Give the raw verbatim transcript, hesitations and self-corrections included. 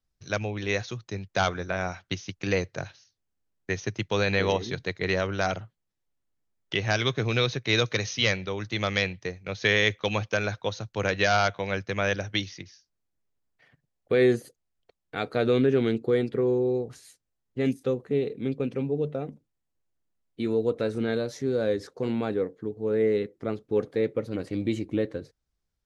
la movilidad sustentable, las bicicletas, de ese tipo de Ok. negocios te quería hablar, que es algo que es un negocio que ha ido creciendo últimamente. No sé cómo están las cosas por allá con el tema de las bicis. Pues acá donde yo me encuentro, siento que me encuentro en Bogotá y Bogotá es una de las ciudades con mayor flujo de transporte de personas en bicicletas.